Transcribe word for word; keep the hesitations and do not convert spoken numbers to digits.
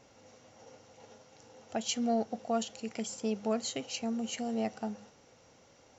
почему у кошки костей больше чем у человека